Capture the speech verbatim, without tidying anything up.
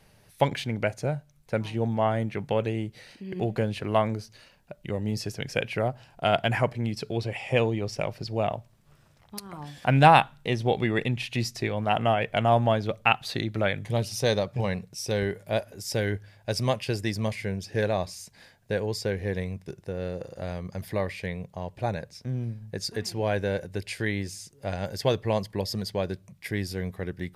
functioning better in terms of your mind, your body, mm-hmm. your organs, your lungs, your immune system, et cetera, uh, and helping you to also heal yourself as well. Wow. And that is what we were introduced to on that night, and our minds were absolutely blown. Can I just say at that point, so uh, so as much as these mushrooms heal us, they're also healing the, the um, and flourishing our planet. Mm. It's it's why the the trees, uh, it's why the plants blossom. It's why the trees are incredibly